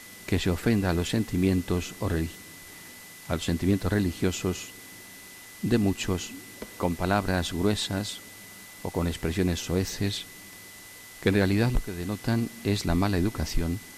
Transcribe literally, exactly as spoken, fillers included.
que se ofenda a los sentimientos, o a los sentimientos religiosos de muchos con palabras gruesas o con expresiones soeces, que en realidad lo que denotan es la mala educación